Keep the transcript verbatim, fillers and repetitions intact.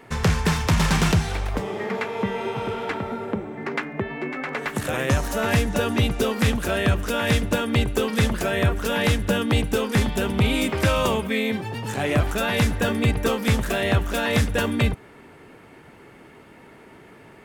חייב חיים תמיד טובים, חייב חיים תמיד טובים, חייב חיים תמיד טובים, תמיד טובים, חייב חיים תמיד טובים, חייב חיים תמיד